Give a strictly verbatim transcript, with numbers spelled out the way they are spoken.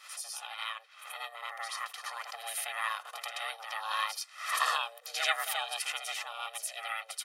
And, and then the members have to collectively figure out what they're doing with their lives. Um, did you ever feel those transitional moments either in between